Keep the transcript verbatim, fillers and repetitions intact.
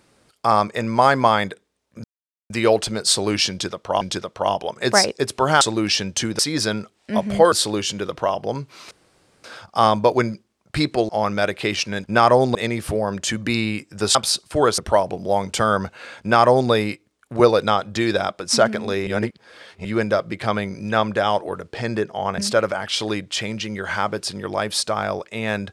um, in my mind, the ultimate solution to the problem. To the problem, it's right. it's perhaps a solution to the season, mm-hmm. a part of the solution to the problem. Um, but when people on medication, and not only any form to be the steps for us a problem long term, not only will it not do that, but secondly, mm-hmm. you, you end up becoming numbed out or dependent on mm-hmm. instead of actually changing your habits and your lifestyle and